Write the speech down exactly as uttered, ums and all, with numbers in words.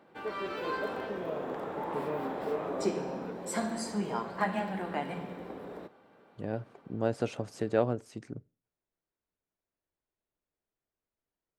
지금 성수역 방향으로 가는 Ja, Meisterschaft zählt ja auch als Titel.